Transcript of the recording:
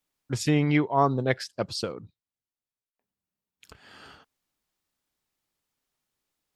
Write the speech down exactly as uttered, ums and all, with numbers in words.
to seeing you on the next episode.